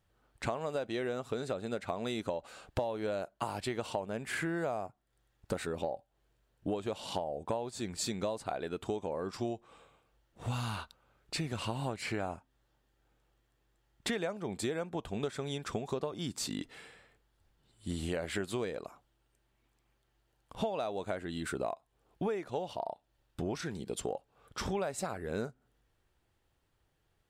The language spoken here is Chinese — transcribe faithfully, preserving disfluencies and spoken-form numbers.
尝尝在别人很小心地尝了一口，抱怨啊这个好难吃啊的时候，我却好高兴，兴高采烈地脱口而出，哇，这个好好吃啊。这两种截然不同的声音重合到一起，也是醉了。后来我开始意识到，胃口好不是你的错，出来吓人